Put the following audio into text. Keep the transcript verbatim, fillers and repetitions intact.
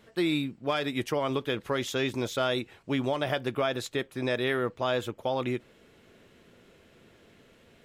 The way that you try and look at a pre-season to say we want to have the greatest depth in that area of players of quality.